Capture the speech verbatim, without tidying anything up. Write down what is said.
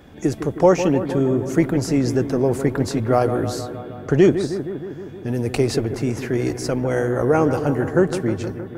is proportionate to frequencies that the low frequency drivers produce. And in the case of a T three, it's somewhere around the one hundred hertz region.